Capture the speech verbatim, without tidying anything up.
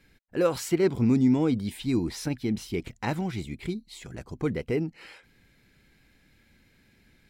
Alors, célèbre monument édifié au cinquième siècle avant Jésus-Christ sur l'acropole d'Athènes,